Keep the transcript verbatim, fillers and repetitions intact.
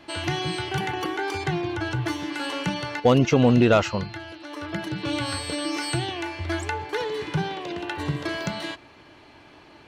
পঞ্চমন্ডির আসন।